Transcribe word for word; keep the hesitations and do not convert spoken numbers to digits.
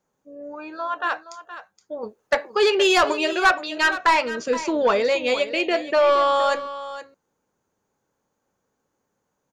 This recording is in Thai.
อุ้ยรอดอะโอ้แต่ก็ยังดีอะมึงยังได้แบบมีงานแต่งสวยๆอะไรเงี้ยยังได้เดินเดิน